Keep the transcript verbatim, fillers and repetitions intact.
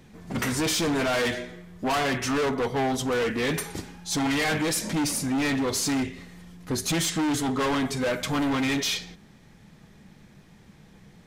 the position that I, why I drilled the holes where I did. So when we add this piece to the end, you'll see, because two screws will go into that twenty-one inch